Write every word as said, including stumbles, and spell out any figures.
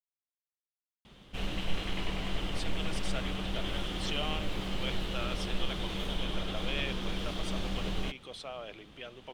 Siendo necesario prestarle atención, puede estar haciendo la comida mientras la ves, puede estar pasando por el pico, ¿sabes? Limpiando un poco